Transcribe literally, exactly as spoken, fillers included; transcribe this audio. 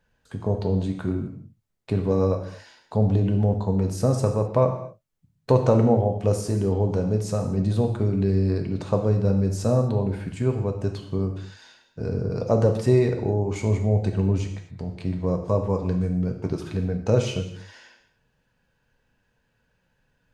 Parce que quand on dit que qu'elle va combler le manque en médecin, ça va pas totalement remplacer le rôle d'un médecin. Mais disons que les- le travail d'un médecin dans le futur va être euh, euh, adapté aux changements technologiques. Donc, il va pas avoir les mêmes, peut-être les mêmes tâches.